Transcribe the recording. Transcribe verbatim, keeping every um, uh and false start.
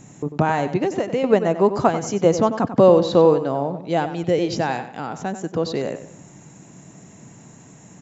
will buy because that day when I go Courts and see there's one couple also, you know, yeah, middle age lah, uh, 三十多岁了